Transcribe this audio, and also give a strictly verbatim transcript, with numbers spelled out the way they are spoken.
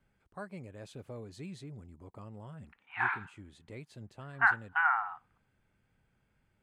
Parking at S F O is easy when you book online. You can choose dates and times and it...